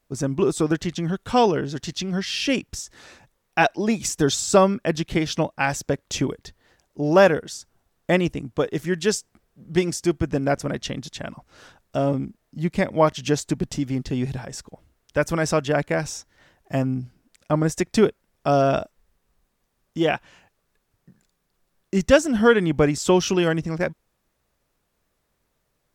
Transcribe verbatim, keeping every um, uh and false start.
was in blue. So they're teaching her colors, they're teaching her shapes. At least there's some educational aspect to it. Letters, anything. But if you're just being stupid, then that's when I change the channel. Um, you can't watch just stupid T V until you hit high school. That's when I saw Jackass, and I'm going to stick to it. Uh, yeah. It doesn't hurt anybody socially or anything like that.